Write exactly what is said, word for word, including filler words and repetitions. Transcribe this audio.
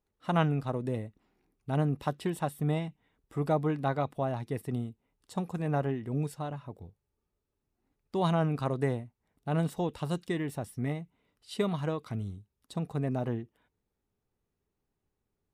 하나는 가로되 나는 밭을 샀음에 불갑을 나가 보아야 하겠으니 청컨대 나를 용서하라 하고, 또 하나는 가로되 나는 소 다섯 개를 샀음에 시험하러 가니 청컨대 나를